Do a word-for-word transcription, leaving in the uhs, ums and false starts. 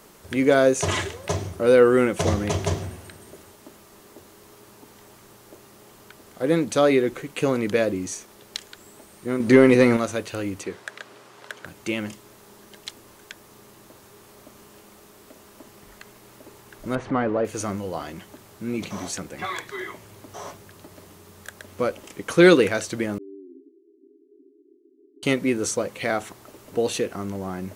You guys are there to ruin it for me. I didn't tell you to kill any baddies. You don't do anything unless I tell you to. God damn it. Unless my life is on the line. Then you can do something. Coming to you. But it clearly has to be on the line. Can't be this like half bullshit on the line.